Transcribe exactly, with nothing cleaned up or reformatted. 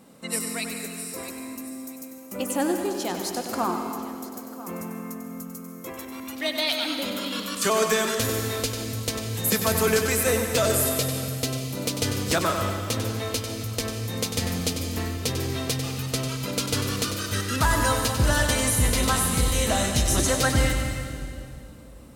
It's Heligree Jams dot com. Show them Sifato representers. Yeah man. Man of blood is in the masculine. So Japanese